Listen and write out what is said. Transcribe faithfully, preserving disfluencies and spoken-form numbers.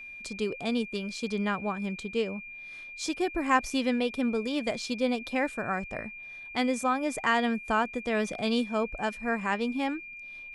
to do anything she did not want him to do. She could perhaps even make him believe that she didn't care for Arthur, and as long as Adam thought that there was any hope of her having him,